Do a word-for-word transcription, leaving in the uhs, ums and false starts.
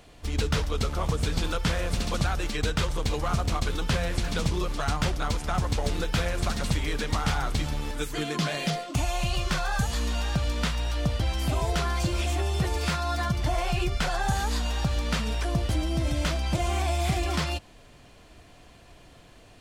Be the joke of the conversation the past, but now they get a dose of Lorana popping them tags. The hood frown, hope now it's styrofoam the glass. I can see it in my eyes, these that's really mad.